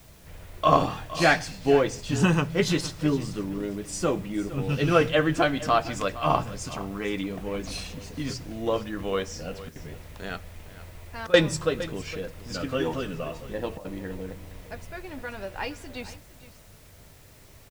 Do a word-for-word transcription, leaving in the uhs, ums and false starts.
Oh, Jack's voice, just it just fills the room. It's so beautiful. And like every time he talks, he's like, oh, that's such a radio voice. He just loved your voice. That's creepy. Yeah. Um, Clayton's, Clayton's cool shit. No, Clayton, Clayton is awesome. Yeah, he'll probably be here later. I've spoken in front of us. I used to do